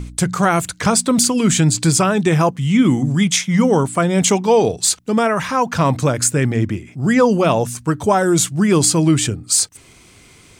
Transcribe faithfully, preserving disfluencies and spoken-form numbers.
to craft custom solutions designed to help you reach your financial goals, no matter how complex they may be. Real wealth requires real solutions.